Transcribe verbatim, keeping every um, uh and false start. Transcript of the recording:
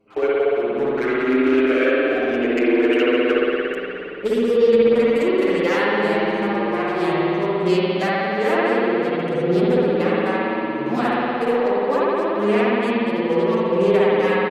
Realmente podemos vivir acá